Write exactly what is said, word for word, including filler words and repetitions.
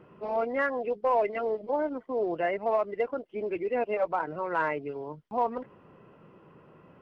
บ่ยังอยู่บ่ยังบ่ฮู้ได้เพราะว่ามีแต่คนกินก็อยู่แถวๆบ้านเฮาหลายอยู่เพราะมัน